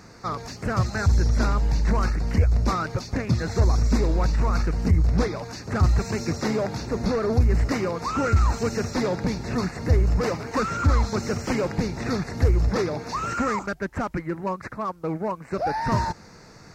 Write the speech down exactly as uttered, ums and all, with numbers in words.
Time after time, trying to get mine. The pain is all I feel, I'm trying to be real. Time to make a deal, so put away your steel. Scream what you feel, be true, stay real. Just scream what you feel, be true, stay real. Scream at the top of your lungs, climb the rungs of the tongue.